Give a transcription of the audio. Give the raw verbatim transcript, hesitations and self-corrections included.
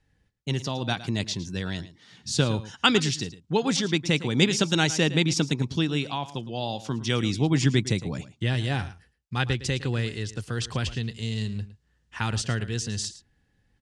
And it's all about connections therein. So I'm interested. What was your big takeaway? Maybe it's something I said, maybe something completely off the wall from Jody's. What was your big takeaway? Yeah, yeah. My big takeaway is the first question in How to Start a Business.